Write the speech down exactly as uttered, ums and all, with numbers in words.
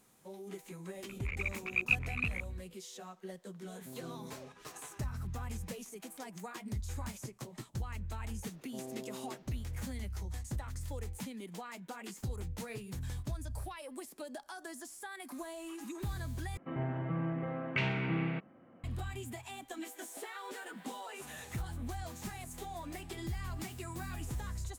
Hold if you're ready to go. Cut that metal, make it sharp, let the blood flow. Stock body's basic, it's like riding a tricycle. Wide body's a beast, make your heartbeat clinical. Stock's for the timid, wide body's for the brave. One's a quiet whisper, the other's a sonic wave. You wanna blend? Wide body's the anthem, it's the sound of the boys. Cut well, transform, make it loud, make it rowdy. Stock's just